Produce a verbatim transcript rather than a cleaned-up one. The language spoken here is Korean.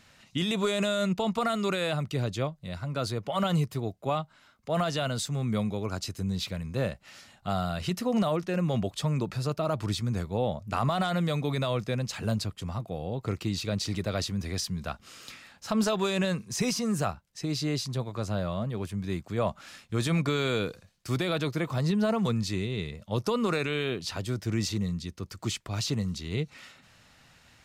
일, 이 부에는 뻔뻔한 노래 함께하죠. 예, 한 가수의 뻔한 히트곡과 뻔하지 않은 숨은 명곡을 같이 듣는 시간인데 아, 히트곡 나올 때는 뭐 목청 높여서 따라 부르시면 되고 나만 아는 명곡이 나올 때는 잘난 척 좀 하고 그렇게 이 시간 즐기다 가시면 되겠습니다. 삼, 사 부에는 새신사, 새시의 신청곡과 사연 요거 준비되어 있고요. 요즘 그 두 대 가족들의 관심사는 뭔지 어떤 노래를 자주 들으시는지 또 듣고 싶어 하시는지